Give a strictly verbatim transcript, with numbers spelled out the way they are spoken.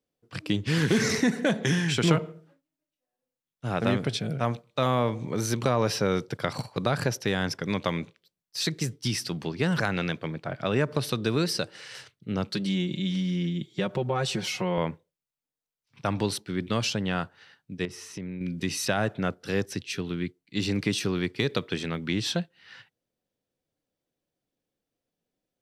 Прикинь. Що-що? Ну, а, там, там, там, там зібралася така хода християнська, ну там ще якесь дійство було, я реально не пам'ятаю. Але я просто дивився на тоді, і я побачив, що там було співвідношення десь сімдесят на тридцять чоловік, жінки-чоловіки, тобто жінок більше.